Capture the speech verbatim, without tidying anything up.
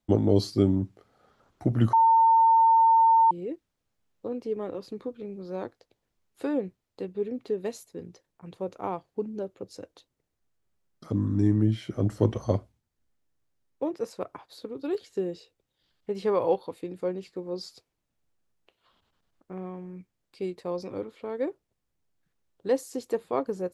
Man aus dem Publikum. Okay. Und jemand aus dem Publikum sagt, Föhn, der berühmte Westwind. Antwort A, hundert Prozent. Dann nehme ich Antwort A. Und es war absolut richtig. Hätte ich aber auch auf jeden Fall nicht gewusst. Ähm, okay, die tausend-Euro-Frage. Lässt sich der Vorgesetzte